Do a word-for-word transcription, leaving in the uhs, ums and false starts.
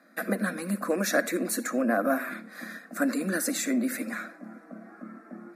Ich habe mit einer Menge komischer Typen zu tun, aber von dem lasse ich schön die Finger.